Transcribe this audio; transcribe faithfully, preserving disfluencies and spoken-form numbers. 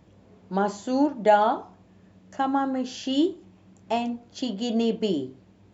Masoor Dal Kamameshi and Chigenabe